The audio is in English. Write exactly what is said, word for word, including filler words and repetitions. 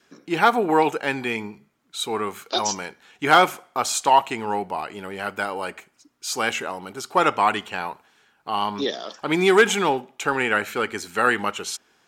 You have a world-ending sort of That's... element. You have a stalking robot. You know, you have that like slasher element. There's quite a body count. Um, yeah. I mean, the original Terminator, I feel like, is very much a